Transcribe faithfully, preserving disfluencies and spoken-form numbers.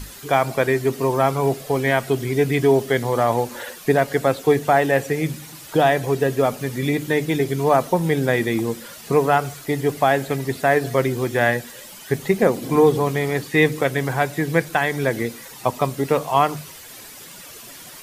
काम करे, जो प्रोग्राम है वो खोलें आप तो धीरे धीरे ओपन हो रहा हो, फिर आपके पास कोई फाइल ऐसे ही गायब हो जाए जो आपने डिलीट नहीं की लेकिन वो आपको मिल नहीं रही हो, प्रोग्राम्स के जो फाइल्स उनकी साइज़ बड़ी हो जाए, फिर ठीक है क्लोज होने में, सेव करने में, हर चीज़ में टाइम लगे और कंप्यूटर ऑन